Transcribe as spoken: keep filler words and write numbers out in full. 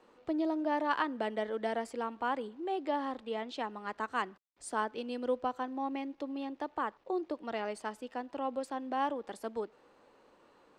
Penyelenggaraan Bandar Udara Silampari, Mega Hardiansyah mengatakan, saat ini merupakan momentum yang tepat untuk merealisasikan terobosan baru tersebut.